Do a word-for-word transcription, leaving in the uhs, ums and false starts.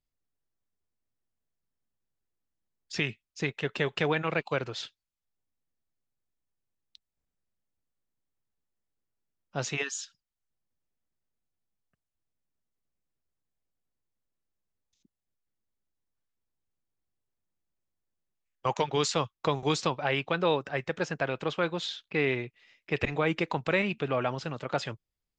Sí, sí, qué, qué, qué buenos recuerdos. Así es. No, con gusto, con gusto. Ahí cuando, ahí te presentaré otros juegos que, que tengo ahí que compré y pues lo hablamos en otra ocasión.